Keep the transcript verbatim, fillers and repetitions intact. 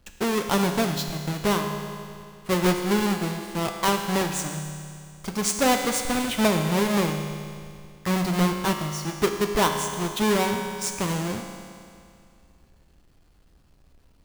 all unavenged had been done, for with moonbeam for Alfonso, to disturb the Spanish main no more, and among others who bit the dust were Juan, Scalia,